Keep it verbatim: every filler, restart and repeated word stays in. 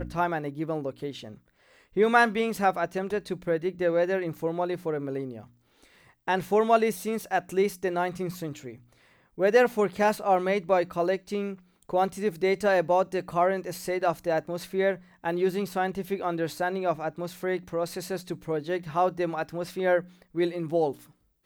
time and a given location. Human beings have attempted to predict the weather informally for a millennia, and formally since at least the nineteenth century. Weather forecasts are made by collecting quantitative data about the current state of the atmosphere and using scientific understanding of atmospheric processes to project how the atmosphere will evolve.